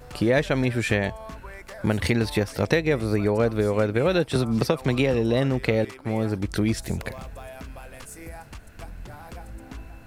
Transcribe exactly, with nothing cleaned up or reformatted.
כי יש שם מישהו שמנחיל איזושהי אסטרטגיה, וזה יורד ויורד ויורד, עד שזה בסוף מגיע אלינו כאלה כמו איזה ביצועיסטים כאלה.